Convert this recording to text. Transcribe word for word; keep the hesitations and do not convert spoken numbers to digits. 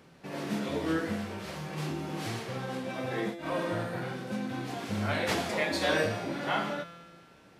Over. Okay, over. Alright, tension. Huh?